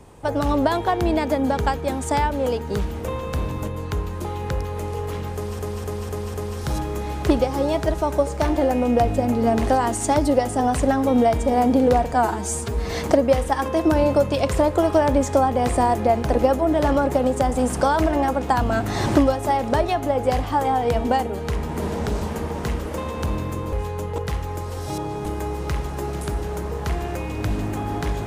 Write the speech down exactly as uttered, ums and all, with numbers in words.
dapat mengembangkan minat dan bakat yang saya miliki. Tidak hanya terfokuskan dalam pembelajaran di dalam kelas, saya juga sangat senang pembelajaran di luar kelas. Terbiasa aktif mengikuti ekstrakurikuler di sekolah dasar dan tergabung dalam organisasi sekolah menengah pertama, membuat saya banyak belajar hal-hal yang baru.